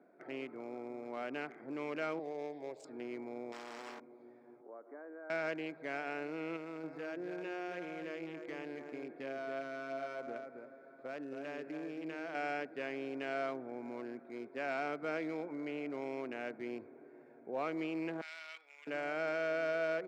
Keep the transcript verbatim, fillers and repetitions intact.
ونحن له مسلمون وكذلك أنزلنا إليك الكتاب فالذين آتيناهم الكتاب يؤمنون به ومن هؤلاء